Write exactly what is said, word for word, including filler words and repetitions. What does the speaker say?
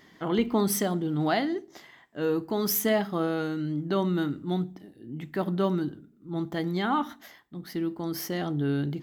Alors les concerts de Noël, heu, concert, hem, d'hommes mont du chœur d'hommes montagnards, donc c'est le concert de des